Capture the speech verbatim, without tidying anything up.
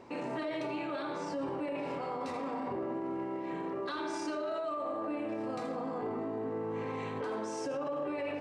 Thank you, I'm so grateful. I'm so grateful. I'm so grateful.